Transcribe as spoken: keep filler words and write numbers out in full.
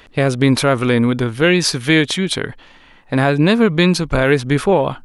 He has been traveling with a very severe tutor and has never been to Paris before.